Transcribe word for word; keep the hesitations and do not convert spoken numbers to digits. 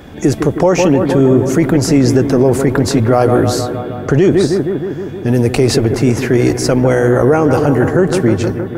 is proportionate to frequencies that the low frequency drivers produce. And in the case of a T three, it's somewhere around the one hundred hertz region.